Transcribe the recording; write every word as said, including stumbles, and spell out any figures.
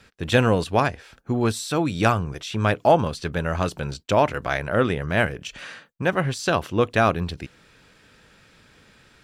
the general's wife, who was so young that she might almost have been her husband's daughter by an earlier marriage, never herself looked out into the